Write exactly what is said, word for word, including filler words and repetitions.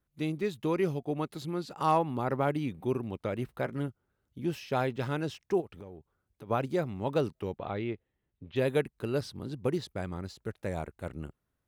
تہنٛدِس دورِ حکوٗمتَس منٛز آو مارواڑی گُر متعارف کرنہٕ، یُس شاہ جہانَس ٹوٹھ گوٚو، تہٕ واریٛاہ مۄغل توپہٕ آیہِ جیگڑھ قلعس منٛز بٔڑِس پیمانَس پٮ۪ٹھ تیار کرنہٕ۔